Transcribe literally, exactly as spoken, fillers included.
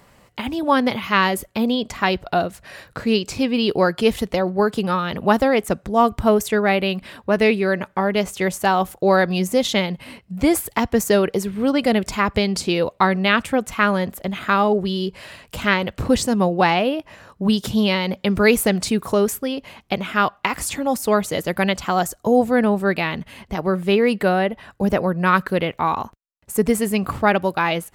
Anyone that has any type of creativity or gift that they're working on, whether it's a blog post you're writing, whether you're an artist yourself or a musician, this episode is really going to tap into our natural talents and how we can push them away, we can embrace them too closely, and how external sources are going to tell us over and over again that we're very good or that we're not good at all. So this is incredible, guys.